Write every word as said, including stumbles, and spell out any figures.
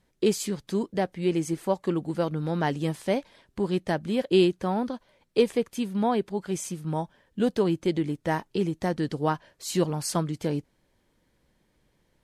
et surtout d'appuyer les efforts que le gouvernement malien fait pour établir et étendre effectivement et progressivement l'autorité de l'État et l'État de droit sur l'ensemble du territoire.